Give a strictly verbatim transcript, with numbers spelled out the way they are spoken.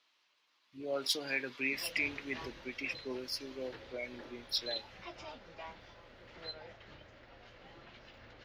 He also had a brief stint with the British progressive rock band Queensrÿche.